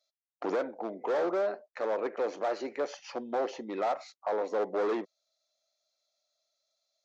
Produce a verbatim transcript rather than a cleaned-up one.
Podem concloure que les regles bàsiques són molt similars a les del voleibol.